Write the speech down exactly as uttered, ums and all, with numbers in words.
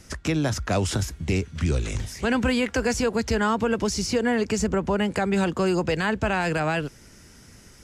que en las causas de violencia. Bueno, un proyecto que ha sido cuestionado por la oposición en el que se proponen cambios al Código Penal para agravar